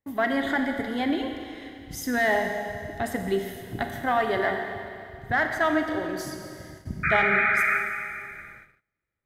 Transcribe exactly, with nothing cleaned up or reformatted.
Wanneer gaan dit reën nie? So, asseblief, ek vra julle, werk saam met ons, dan